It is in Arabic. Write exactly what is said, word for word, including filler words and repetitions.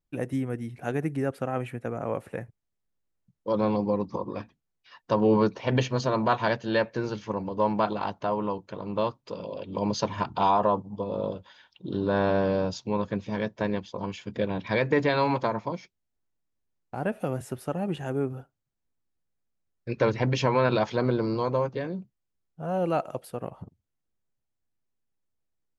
القديمة دي. الحاجات الجديدة بصراحة مش متابعة أوي أفلام. ولا انا برضه والله. طب وبتحبش مثلا بقى الحاجات اللي هي بتنزل في رمضان بقى، العتاولة والكلام دوت، آه، اللي هو مثلا حق عرب، آه، لا اسمه ده، كان في حاجات تانية بصراحة مش فاكرها الحاجات ديت يعني، هو ما تعرفهاش. عارفها بس بصراحة مش حاببها. انت بتحبش عموما الافلام اللي من النوع دوت يعني؟ آه لا بصراحة.